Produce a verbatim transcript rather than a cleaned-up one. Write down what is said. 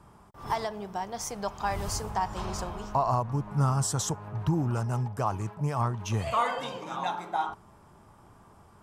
Alam niyo ba na si Doc Carlos yung tatay ni Zoe? Aabot na sa sukdulan ng galit ni R J. Starting na kita.